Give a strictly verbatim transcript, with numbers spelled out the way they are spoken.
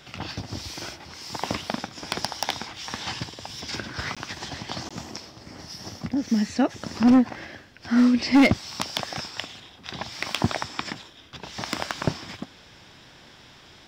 That's my sock. I'm gonna hold it.